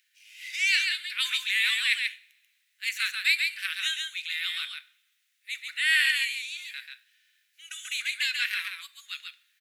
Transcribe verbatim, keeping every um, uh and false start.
เฮียเอาอีกแล้วไงไอ้สัตว์แม่งหาเรื่องกูอีกแล้วอ่ะไอ้หัวหน้านี่มึงดูดิไม่เดินมาหาพวกมึงแบบ